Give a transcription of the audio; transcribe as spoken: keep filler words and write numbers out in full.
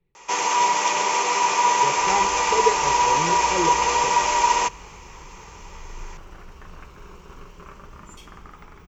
Ɖeka kpe ɖe eve ŋu ele etɔ̃.